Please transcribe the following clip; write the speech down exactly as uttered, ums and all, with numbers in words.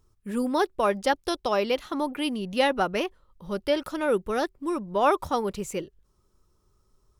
ৰুমত পৰ্যাপ্ত টয়লেট সামগ্ৰী নিদিয়াৰ বাবে হোটেলখনৰ ওপৰত মোৰ বৰ খং উঠিছিল।